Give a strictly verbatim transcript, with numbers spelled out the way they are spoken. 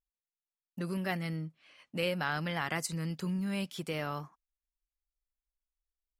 누군가는 내 마음을 알아주는 동료에 기대어